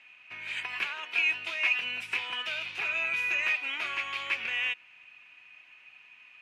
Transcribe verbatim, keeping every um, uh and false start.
I'll keep waiting for the perfect moment.